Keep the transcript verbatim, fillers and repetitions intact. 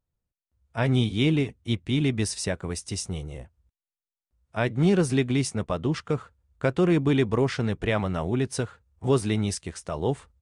Они ели и пили без всякого стеснения. Одни разлеглись на подушках, которые были брошены прямо на улицах, возле низких столов,